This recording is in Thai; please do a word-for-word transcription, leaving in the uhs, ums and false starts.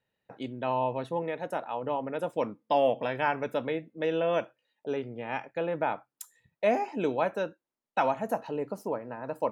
indoor เพราะช่วงเนี้ยถ้าจัด outdoor มันน่าจะฝนตกแล้วงานมันจะไม่ไม่เลิศอะไรอย่างเงี้ยก็เลยแบบเอ๊ะหรือว่าจะแต่ว่าถ้าจัดทะเลก็สวยนะแต่ฝน